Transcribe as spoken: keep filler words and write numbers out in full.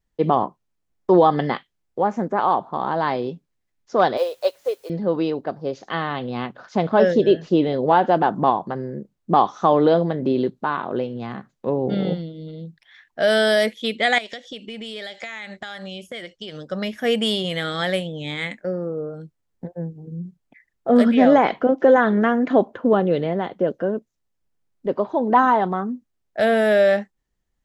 ไปบอกตัวมันอะว่าฉันจะออกเพราะอะไรส่วนไอ้ exit interview กับ เอช อาร์ เงี้ยฉันค่อยคิดอีกทีหนึ่งว่าจะแบบบอกมันบอกเขาเรื่องมันดีหรือเปล่าอะไรเงี้ยโอ้อืมเออคิดอะไรก็คิดดีๆแล้วกันตอนนี้เศรษฐกิจมันก็ไม่ค่อยดีเนาะอะไรอย่างเงี้ยเอออืมเออก็เดี๋ยวนั่นแหละก็กำลังนั่งทบทวนอยู่เนี่ยแหละเดี๋ยวก็เดี๋ยวก็คงได้อะมั้งเออ